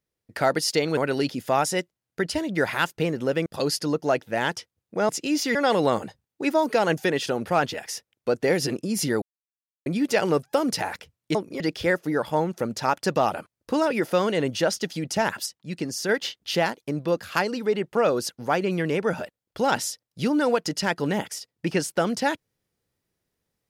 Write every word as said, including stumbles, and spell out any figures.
Carpet stain with a leaky faucet? Pretended your half-painted living supposed to look like that? Well, it's easier. You're not alone. We've all got unfinished home projects, but there's an easier way. When you download Thumbtack, you'll need to care for your home from top to bottom. Pull out your phone and in just a few taps, you can search, chat, and book highly rated pros right in your neighborhood. Plus, you'll know what to tackle next because Thumbtack